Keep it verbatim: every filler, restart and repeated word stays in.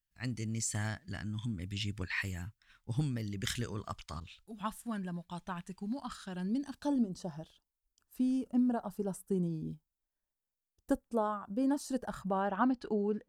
عند النساء لأنه هم بيجيبوا الحياة وهم اللي بيخلقوا الأبطال. وعفواً لمقاطعتك، ومؤخراً من أقل من شهر في امرأة فلسطينية تطلع بنشرة أخبار عم تقول